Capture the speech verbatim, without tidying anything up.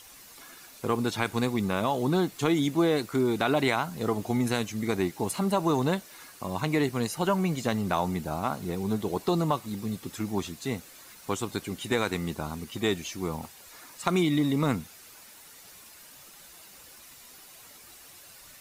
여러분들 잘 보내고 있나요? 오늘 저희 이 부에 그 날라리야 여러분 고민사연 준비가 돼 있고 삼, 사 부에 오늘 어, 한겨레 신문의 서정민 기자님 나옵니다. 예, 오늘도 어떤 음악 이분이 또 들고 오실지 벌써부터 좀 기대가 됩니다. 한번 기대해 주시고요. 삼이일일님은